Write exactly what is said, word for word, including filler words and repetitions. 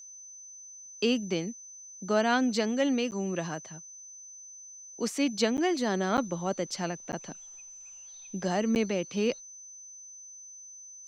एक दिन गौरांग जंगल में घूम रहा था। उसे जंगल जाना बहुत अच्छा लगता था। घर में बैठे